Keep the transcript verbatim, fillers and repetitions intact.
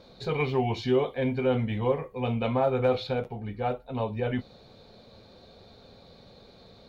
Aquesta resolució entra en vigor l'endemà d'haver-se publicat en el Diari